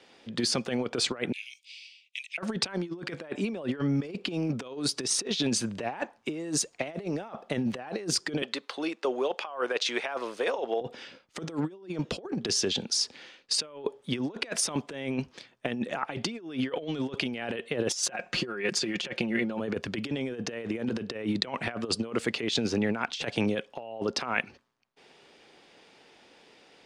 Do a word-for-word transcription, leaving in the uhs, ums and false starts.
do something with this right now. And every time you look at that email, you're making those decisions. That is adding up, and that is going to deplete the willpower that you have available for the really important decisions. So you look at something, and ideally you're only looking at it at a set period. So you're checking your email maybe at the beginning of the day, the end of the day. You don't have those notifications, and you're not checking it all the time.